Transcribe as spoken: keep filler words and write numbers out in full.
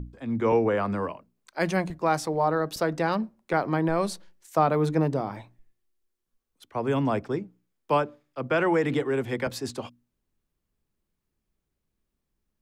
and go away on their own. I drank a glass of water upside down, got in my nose, thought I was gonna die. It's probably unlikely, but a better way to get rid of hiccups is to